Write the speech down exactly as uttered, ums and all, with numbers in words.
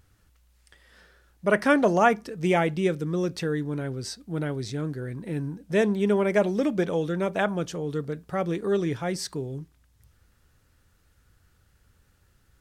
But I kind of liked the idea of the military when I was when I was younger. And, and then, you know, when I got a little bit older, not that much older, but probably early high school,